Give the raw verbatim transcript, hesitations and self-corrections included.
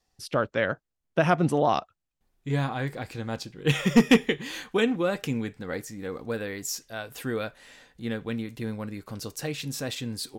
Start there. That happens a lot. Yeah, I, I can imagine. Really. When working with narrators, you know, whether it's uh, through a, you know, when you're doing one of your consultation sessions